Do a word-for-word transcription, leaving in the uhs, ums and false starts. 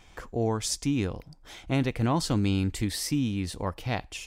or steal, and it can also mean to seize or catch.